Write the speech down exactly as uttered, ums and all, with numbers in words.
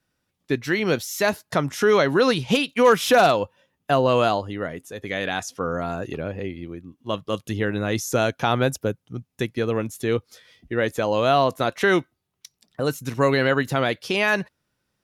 the dream of Seth come true. I really hate your show. L O L, he writes. I think I had asked for, uh, you know, hey, we'd love, love to hear the nice uh, comments, but we'll take the other ones too. He writes, L O L, it's not true. I listen to the program every time I can.